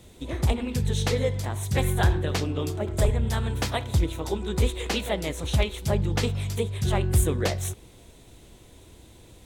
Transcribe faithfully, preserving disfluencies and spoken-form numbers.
Eine Minute Stille, das Beste an der Runde. Und bei deinem Namen frag ich mich, warum du dich nie vernässt. Wahrscheinlich, weil du richtig scheiße rappst.